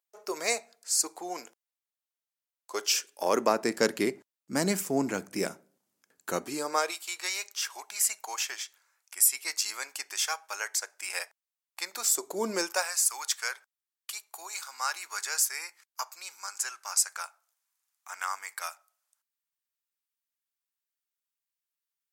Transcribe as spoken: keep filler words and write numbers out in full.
तुम्हें सुकून। कुछ और बातें करके मैंने फोन रख दिया। कभी हमारी की गई एक छोटी सी कोशिश किसी के जीवन की दिशा पलट सकती है, किंतु सुकून मिलता है सोचकर कि कोई हमारी वजह से अपनी मंजिल पा सका। अनामिका।